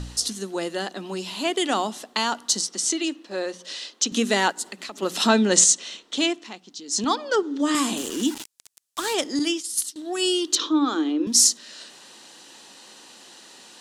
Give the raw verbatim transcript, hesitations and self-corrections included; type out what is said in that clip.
of the weather, and we headed off out to the city of Perth to give out a couple of homeless care packages. And on the way, I at least three times